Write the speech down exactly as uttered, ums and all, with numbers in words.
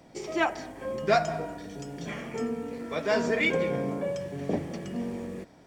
Да, подозрительно.